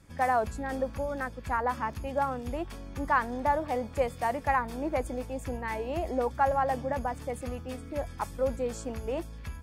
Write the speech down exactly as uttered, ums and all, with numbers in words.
ఇక్కడ వచ్చినందుకు నాకు చాలా హ్యాపీగా ఉంది. ఇంకా అందరూ హెల్ప్ చేస్తారు. ఇక్కడ అన్ని ఫెసిలిటీస్ ఉన్నాయి. లోకల్ వాళ్ళకు కూడా బస్ ఫెసిలిటీస్ అప్రూవ్ చేసింది.